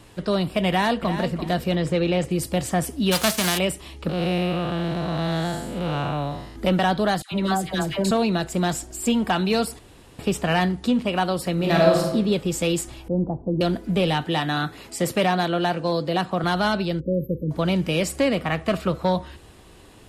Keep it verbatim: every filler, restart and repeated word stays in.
En general, con precipitaciones débiles, dispersas y ocasionales, que... temperaturas mínimas en ascenso y máximas sin cambios. Registrarán quince grados en Minaros y dieciséis en Castellón de la Plana. Se esperan a lo largo de la jornada vientos de componente este de carácter flojo